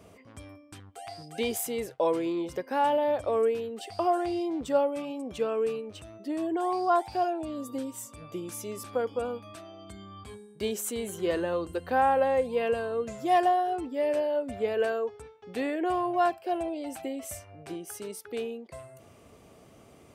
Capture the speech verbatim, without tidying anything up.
This is orange, the color orange, orange, orange, orange. Do you know what color is this? This is purple. This is yellow, the color yellow, yellow, yellow, yellow. Do you know what color is this? This is pink.